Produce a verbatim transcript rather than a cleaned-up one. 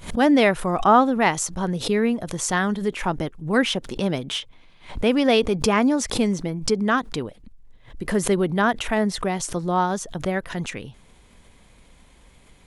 When therefore all the rest, upon the hearing of the sound of the trumpet, worshipped the image, they relate that Daniel's kinsmen did not do it, because they would not transgress the laws of their country.